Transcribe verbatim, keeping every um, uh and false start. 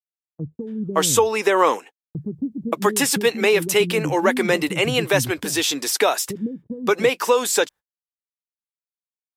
are solely their own. A participant may have taken or recommended any investment position discussed, but may close such